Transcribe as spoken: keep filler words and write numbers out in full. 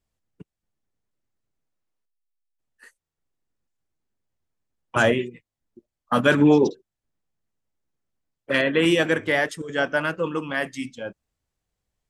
भाई अगर वो पहले ही अगर कैच हो जाता ना तो हम लोग मैच जीत जाते।